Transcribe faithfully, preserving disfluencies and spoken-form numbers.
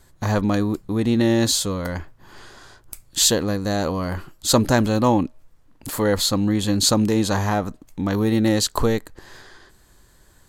I have my wittiness or shit like that, or sometimes I don't. For some reason, some days I have my wittiness quick,